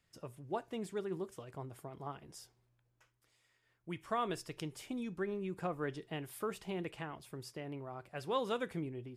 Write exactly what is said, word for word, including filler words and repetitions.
of what things really looked like on the front lines. We promise to continue bringing you coverage and first-hand accounts from Standing Rock, as well as other communities,